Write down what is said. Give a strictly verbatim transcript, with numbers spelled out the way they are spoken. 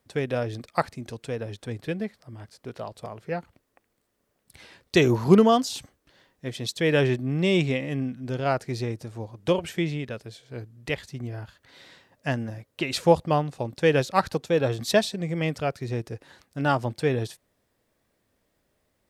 tweeduizend achttien tot tweeduizend tweeëntwintig. Dat maakt totaal twaalf jaar. Theo Groenemans heeft sinds tweeduizend negen in de raad gezeten voor Dorpsvisie. Dat is uh, dertien jaar. En uh, Kees Voortman van tweeduizend acht tot tweeduizend zes in de gemeenteraad gezeten. Daarna van tweeduizend